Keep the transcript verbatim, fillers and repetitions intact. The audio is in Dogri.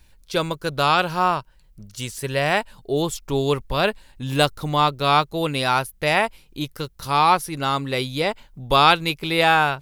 चमकदार हा जिसलै ओह् स्टोर पर लक्खमां गाह्क होने आस्तै इक खास इनाम लेइयै बाह्‌र निकलेआ।